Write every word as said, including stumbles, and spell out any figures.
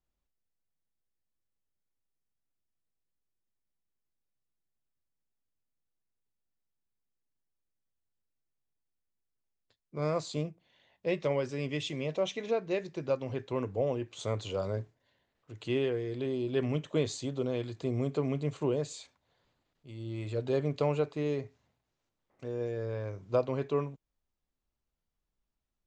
Não, sim. É, então, mas o investimento, eu acho que ele já deve ter dado um retorno bom ali pro Santos já, né? Porque ele, ele é muito conhecido, né? Ele tem muita, muita influência. E já deve, então, já ter é, dado um retorno.